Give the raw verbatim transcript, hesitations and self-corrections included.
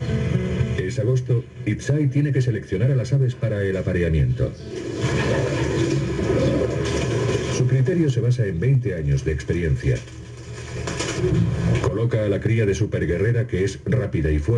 Es agosto y Tsai tiene que seleccionar a las aves para el apareamiento. Su criterio se basa en veinte años de experiencia. Coloca a la cría de superguerrera, que es rápida y fuerte.